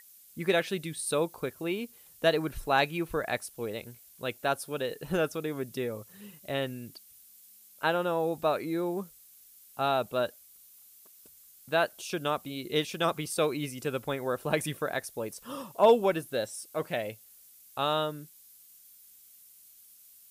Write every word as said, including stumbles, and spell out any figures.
you could actually do so quickly that it would flag you for exploiting. Like, that's what it that's what it would do. And I don't know about you, uh, but that should not be, it should not be so easy to the point where it flags you for exploits. Oh, what is this? Okay. Um,